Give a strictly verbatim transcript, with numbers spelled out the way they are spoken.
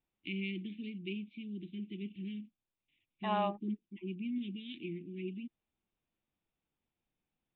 آه، دخلت بيتي ودخلت بيتها، اه. فكنا قريبين مع بعض، يعني قريبين